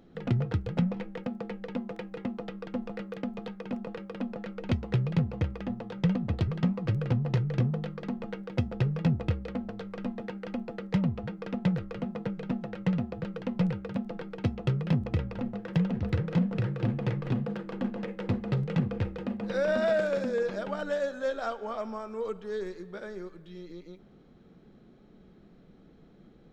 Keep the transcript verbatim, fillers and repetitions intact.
Wa manu ode igbeyin odi